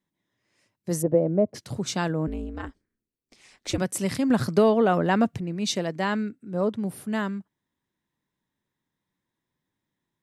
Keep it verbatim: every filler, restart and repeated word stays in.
וזה באמת תחושה לא נעימה. כשמצליחים לחדור לעולם הפנימי של אדם מאוד מופנם,